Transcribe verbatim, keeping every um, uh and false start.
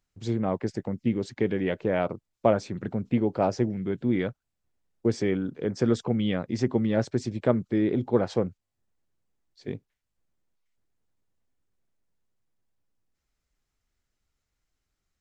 obsesionado que esté contigo, se querería quedar para siempre contigo cada segundo de tu vida, pues él, él se los comía y se comía específicamente el corazón, ¿sí?